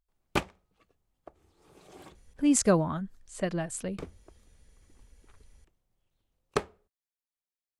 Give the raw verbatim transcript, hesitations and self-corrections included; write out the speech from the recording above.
"Please go on," said Leslie.